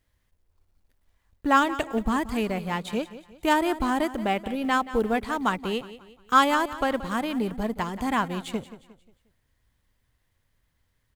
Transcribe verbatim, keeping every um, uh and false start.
Plant ઊભા થઈ રહ્યા છે ત્યારે ભારત બૅટરીના પુરવઠા માટે આયાત પર ભારે નિર્ભરતા ધરાવે છે.